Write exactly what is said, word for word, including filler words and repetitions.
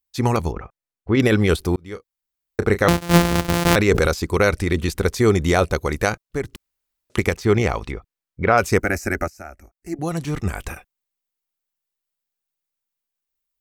lavoro. Qui nel mio studio, precauzioni per assicurarti registrazioni di alta qualità per tutte le applicazioni audio. Grazie per essere passato e buona giornata.